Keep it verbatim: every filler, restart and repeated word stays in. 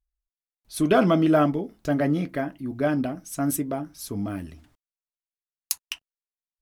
Sudan ma Milambo, Tanganyika, Uganda, Zanzibar, Somali.